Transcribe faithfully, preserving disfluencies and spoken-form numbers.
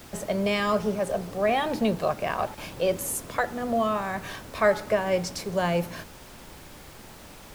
And now he has a brand new book out. It's part memoir, part guide to life.